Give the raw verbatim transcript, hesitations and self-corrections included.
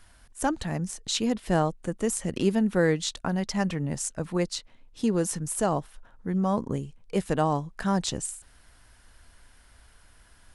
Sometimes she had felt that this had even verged on a tenderness of which he was himself remotely, if at all, conscious.